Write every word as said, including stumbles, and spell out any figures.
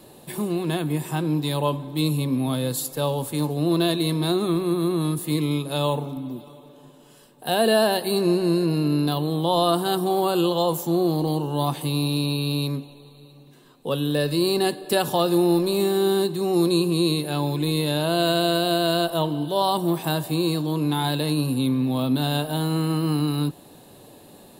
يسبحون بحمد ربهم ويستغفرون لمن في الأرض ألا إن الله هو الغفور الرحيم والذين اتخذوا من دونه أولياء الله حفيظ عليهم وما أنت